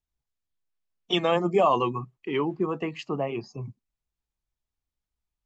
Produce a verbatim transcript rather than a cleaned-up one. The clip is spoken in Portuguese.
E não é no biólogo. Eu que vou ter que estudar isso.